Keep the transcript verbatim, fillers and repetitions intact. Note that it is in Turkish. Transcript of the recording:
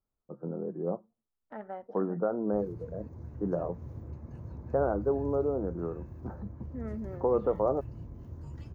adını veriyor. Evet. O yüzden meyve, pilav. Genelde bunları öneriyorum. Hı hı. Çikolata falan